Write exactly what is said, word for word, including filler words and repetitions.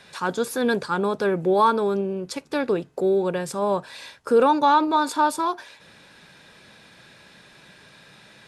자주 쓰는 단어들 모아놓은 책들도 있고 그래서 그런 거 한번 사서